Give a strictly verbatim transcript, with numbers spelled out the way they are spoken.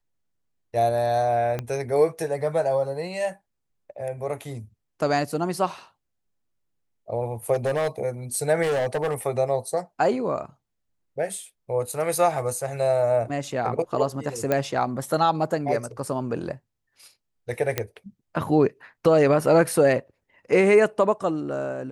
يعني آه، انت جاوبت الاجابه الاولانيه. آه، براكين. طب يعني تسونامي صح؟ او فيضانات، التسونامي يعتبر من الفيضانات صح؟ ايوه. ماشي، هو تسونامي صح بس احنا. ماشي يا عم، جاوبت خلاص ما براكين. تحسبهاش يا عم، بس انا عامه جامد عادي. قسما بالله. ده كده كده. اخويا. طيب هسألك سؤال. ايه هي الطبقه ال-